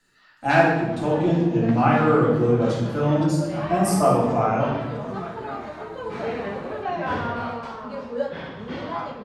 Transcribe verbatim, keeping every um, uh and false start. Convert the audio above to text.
Avid Tolkien admirer of blockbuster films and Slavophile,